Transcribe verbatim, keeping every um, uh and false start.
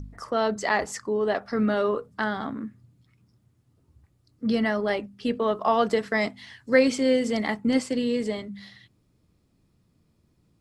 clubs at school that promote, um, you know, like people of all different races and ethnicities and